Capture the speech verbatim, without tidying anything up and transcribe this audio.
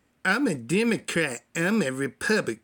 I'm a Democrat. I'm a Republican.